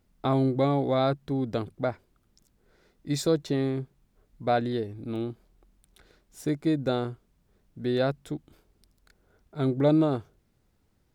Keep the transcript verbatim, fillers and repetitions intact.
Ahungbah watu dankpah isocen balie nuŋ seke dah be yatu. Angblana